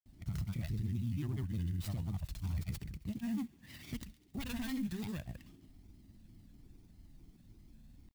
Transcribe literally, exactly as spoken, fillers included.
What did I do it?